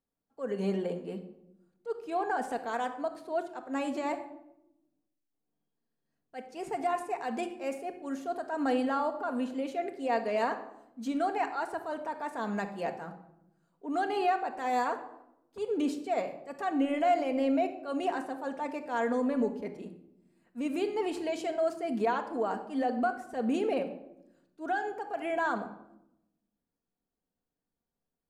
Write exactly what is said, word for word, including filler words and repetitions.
को घेर लेंगे, तो क्यों ना सकारात्मक सोच अपनाई जाए। पच्चीस हजार से अधिक ऐसे पुरुषों तथा महिलाओं का विश्लेषण किया गया जिन्होंने असफलता का सामना किया था। उन्होंने यह बताया कि निश्चय तथा निर्णय लेने में कमी असफलता के कारणों में मुख्य थी। विभिन्न विश्लेषणों से ज्ञात हुआ कि लगभग सभी में तुरंत परिणाम